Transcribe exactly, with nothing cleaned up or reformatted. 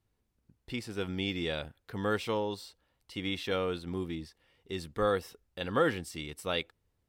pieces of media, commercials, T V shows, movies, is birth an emergency. It's like